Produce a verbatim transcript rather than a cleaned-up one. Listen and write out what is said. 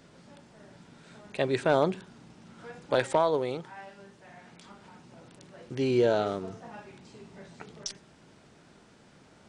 can be found by following the um,